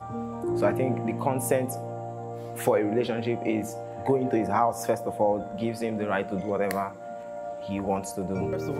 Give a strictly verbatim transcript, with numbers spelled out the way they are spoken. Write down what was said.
So I think the consent for a relationship is going to his house, first of all, gives him the right to do whatever he wants to do.